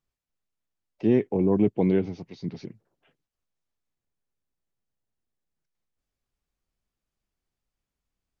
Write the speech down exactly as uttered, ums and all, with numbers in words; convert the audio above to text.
¿Qué olor le pondrías a esa presentación?